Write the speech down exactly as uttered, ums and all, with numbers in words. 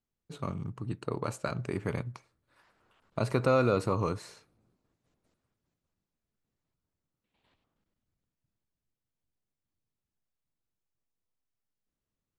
son un poquito bastante diferentes. Más que todo los ojos.